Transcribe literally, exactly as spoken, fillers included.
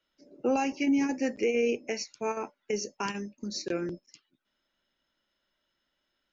Like any other day as far as I'm concerned.